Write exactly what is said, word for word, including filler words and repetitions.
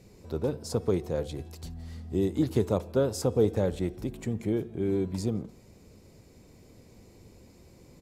Da Sapa'yı tercih ettik. E, ilk etapta Sapa'yı tercih ettik çünkü e, bizim